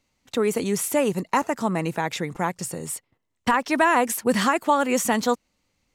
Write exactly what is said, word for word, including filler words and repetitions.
factories that use safe and ethical manufacturing practices. Pack your bags with high-quality essentials